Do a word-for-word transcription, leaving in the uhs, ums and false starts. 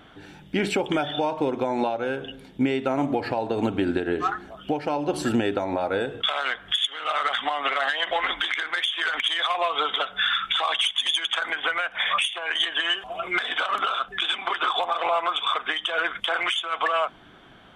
Bir çox mətbuat orqanları meydanın boşaldığını bildirir. Boşaldıbsınız meydanları? Evet, Bismillahirrahmanirrahim. Onu bildirmek istiyorum ki hal-hazırda sakitlikçe temizleme işleri gedir. Meydanı da bizim burada konaklarımız vardı. Gelip gelmişler buraya.